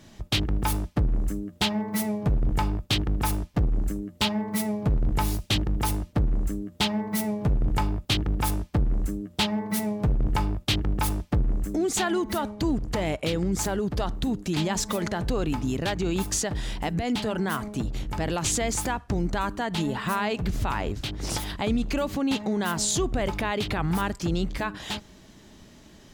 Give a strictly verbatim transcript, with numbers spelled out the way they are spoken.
Saluto a tutte e un saluto a tutti gli ascoltatori di Radio X e bentornati per la sesta puntata di High Five. Ai microfoni una super carica Martinica